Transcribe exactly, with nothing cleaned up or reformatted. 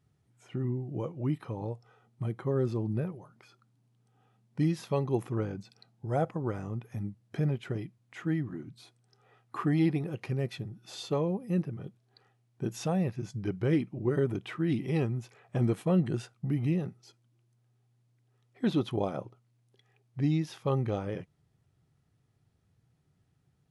through what we call mycorrhizal networks. These fungal threads wrap around and penetrate tree roots, creating a connection so intimate that scientists debate where the tree ends and the fungus begins. Here's what's wild. These fungi